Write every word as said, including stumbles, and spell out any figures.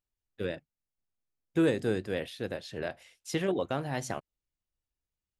对对对对，是的，是的。其实我刚才想。